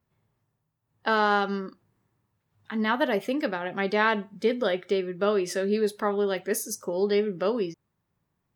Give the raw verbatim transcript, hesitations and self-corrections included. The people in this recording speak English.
Um, and now that I think about it, my dad did like David Bowie, so he was probably like, this is cool, David Bowie's